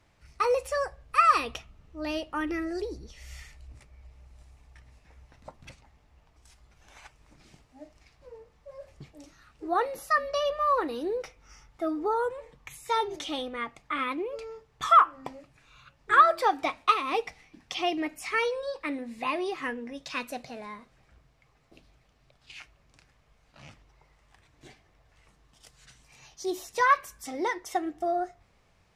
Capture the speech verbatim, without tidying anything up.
A little egg lay on a leaf. One Sunday morning, the warm sun came up and pop! Out of the egg came a tiny and very hungry caterpillar. He started to look some for